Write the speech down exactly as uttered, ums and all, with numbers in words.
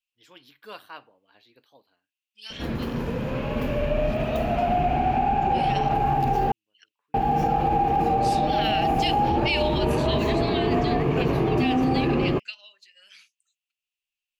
你说一个汉堡吧，还是一个套餐？一个汉堡。对呀。是啊，就哎呦我操，就说就是这个物价真的有点高，我觉得。